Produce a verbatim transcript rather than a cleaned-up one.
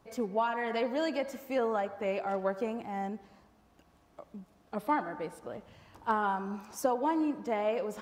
to water, they really get to feel like they are working and a farmer, basically. Um, so one day, it was